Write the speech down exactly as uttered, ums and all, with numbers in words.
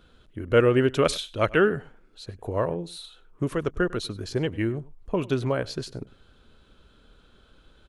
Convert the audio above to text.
"You had better leave it to us, Doctor," said Quarles, who for the purpose of this interview posed as my assistant.